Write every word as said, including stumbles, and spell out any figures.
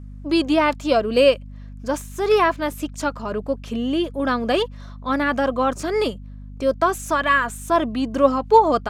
विद्यार्थीहरूले जसरी आफ्ना शिक्षकहरूको खिल्ली उडाउँदै अनादर गर्छन् नि त्यो त सरासर विद्रोह पो हो त।